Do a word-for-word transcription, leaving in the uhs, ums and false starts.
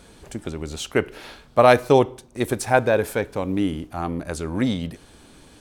because it was a script. But I thought if it's had that effect on me um, as a read,